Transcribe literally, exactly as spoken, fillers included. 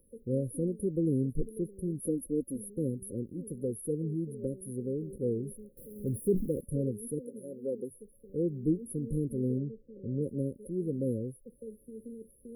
Well, Senator Balloon put fifteen cents worth of stamps on each of those seven huge boxes of old clothes and shipped that ton of second-hand rubbish, old boots and pantaloons, and whatnot through the mails.